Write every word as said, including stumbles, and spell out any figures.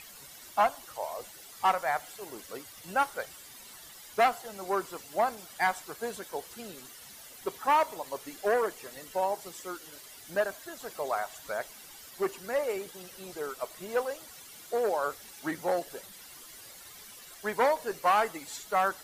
uncaused, out of absolutely nothing. Thus, in the words of one astrophysical team, the problem of the origin involves a certain metaphysical aspect which may be either appealing or revolting. Revolted by these stark